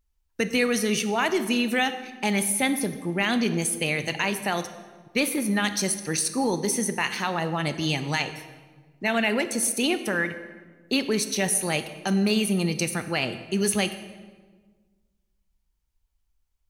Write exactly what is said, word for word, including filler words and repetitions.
But there was a joie de vivre and a sense of groundedness there that I felt, this is not just for school, this is about how I want to be in life. Now, when I went to Stanford, it was just like amazing in a different way. It was like